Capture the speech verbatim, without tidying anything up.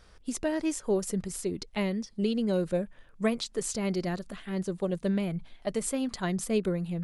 He spurred his horse in pursuit and, leaning over, wrenched the standard out of the hands of one of the men, at the same time sabering him.